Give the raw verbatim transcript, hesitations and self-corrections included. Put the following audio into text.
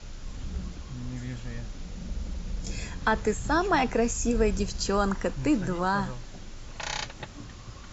Не вижу я. А ты самая красивая девчонка, ты два.